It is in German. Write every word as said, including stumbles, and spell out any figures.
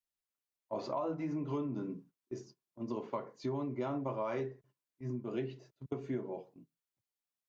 Aus all diesen Gründen ist unsere Fraktion gern bereit, diesen Bericht zu befürworten.